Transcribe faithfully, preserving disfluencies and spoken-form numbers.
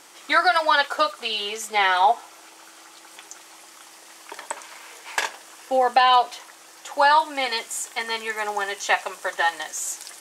You're going to want to cook these now for about twelve minutes, and then you're going to want to check them for doneness.